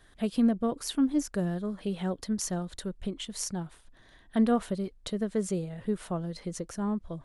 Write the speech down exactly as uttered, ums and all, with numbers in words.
Taking the box from his girdle, he helped himself to a pinch of snuff, and offered it to the vizier, who followed his example.